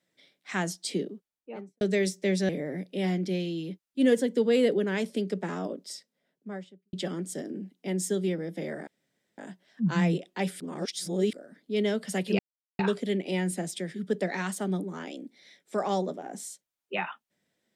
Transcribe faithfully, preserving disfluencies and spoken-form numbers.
has too. Yeah. And so there's there's a and a you know, it's like the way that when I think about Marsha P. Johnson and Sylvia Rivera, mm-hmm. I I feel Marsha, you know, because I can yeah. look at an ancestor who put their ass on the line for all of us. Yeah.